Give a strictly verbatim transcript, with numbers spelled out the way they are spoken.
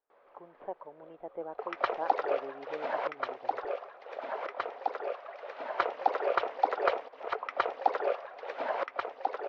Hizkuntza komunitate bakoitza bere bidea egiten ari dira.